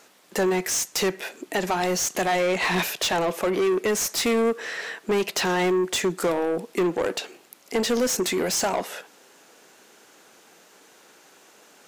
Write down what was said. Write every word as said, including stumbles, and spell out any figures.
the next tip, advice that I have channeled for you is to make time to go inward and to listen to yourself.